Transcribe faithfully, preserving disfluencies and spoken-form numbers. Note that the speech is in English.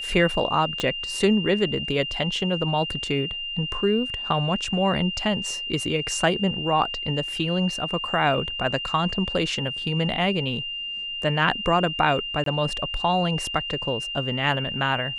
fearful object soon riveted the attention of the multitude and proved how much more intense is the excitement wrought in the feelings of a crowd by the contemplation of human agony than that brought about by the most appalling spectacles of inanimate matter.